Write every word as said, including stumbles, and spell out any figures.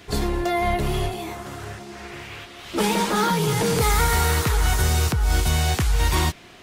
Where are you now?